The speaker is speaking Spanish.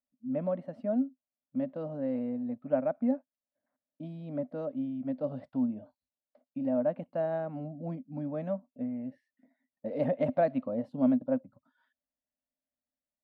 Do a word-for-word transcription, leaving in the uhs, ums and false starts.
memorización, métodos de lectura rápida y, método, y métodos de estudio. Y la verdad que está muy, muy bueno, es, es, es práctico, es sumamente práctico.